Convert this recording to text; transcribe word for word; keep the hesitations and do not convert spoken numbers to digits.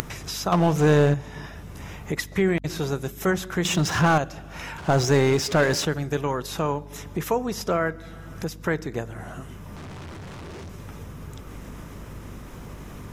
some of the experiences that the first Christians had as they started serving the Lord. So before we start, let's pray together.